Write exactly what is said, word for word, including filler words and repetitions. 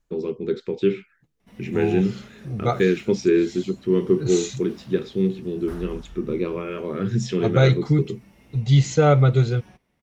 dans un contexte sportif, Oh, j'imagine. bah, Après, je pense que c'est c'est surtout un peu pour, pour les petits garçons qui vont devenir un petit peu bagarreurs euh, si on les ah met à bah la boxe trop écoute, tôt. dis ça à ma deuxième.